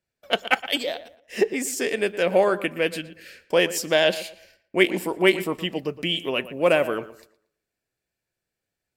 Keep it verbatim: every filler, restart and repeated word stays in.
Yeah, he's sitting at the horror convention playing Smash, waiting for waiting for people to beat. We're like, whatever.